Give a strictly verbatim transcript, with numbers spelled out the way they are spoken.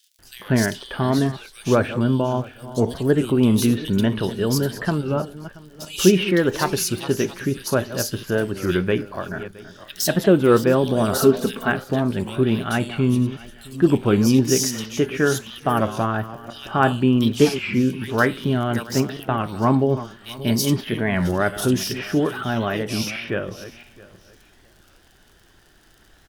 Clarence Thomas, Rush Limbaugh, or politically induced mental illness comes up, please share the topic-specific Truth Quest episode with your debate partner. Episodes are available on a host of platforms including iTunes, Google Play Music, Stitcher, Spotify, Podbean, BitChute, Brighteon, ThinkSpot, Rumble, and Instagram, where I post a short highlight of each show.